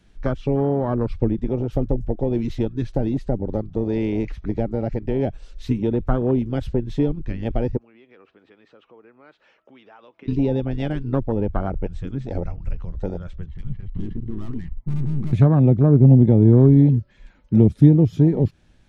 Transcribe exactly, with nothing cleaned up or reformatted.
caso a los políticos les falta un poco de visión de estadista, por tanto de explicarle a la gente, oiga, si yo le pago hoy más pensión, que a mí me parece muy bien que los pensionistas cobren más, cuidado que el día de mañana no podré pagar pensiones y habrá un recorte de las pensiones. Esto es indudable. Shaban, la clave económica de hoy, los cielos se